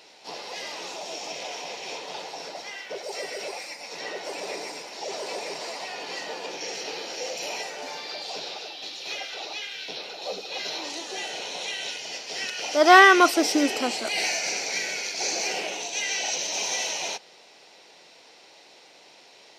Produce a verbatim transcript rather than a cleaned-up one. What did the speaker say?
Der da macht die Schildtasche.